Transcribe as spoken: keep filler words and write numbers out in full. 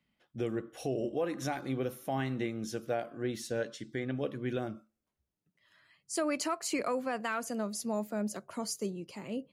the report. What exactly were the findings of that research, Yipin, and what did we learn? So we talked to over a thousand of small firms across the U K,